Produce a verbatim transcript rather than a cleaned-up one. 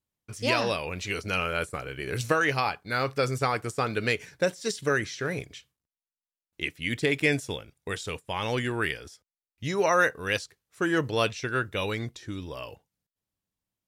It's yeah. yellow. And she goes, no, no, that's not it either. It's very hot. No, it doesn't sound like the sun to me. That's just very strange. If you take insulin or sulfonylureas, you are at risk for your blood sugar going too low.